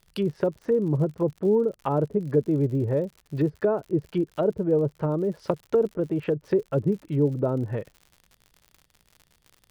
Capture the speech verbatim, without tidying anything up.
की सबसे महत्वपूर्ण आर्थिक गतिविधि है जिसका इसकी अर्थव्यवस्था में सत्तर प्रतिशत से अधिक योगदान है।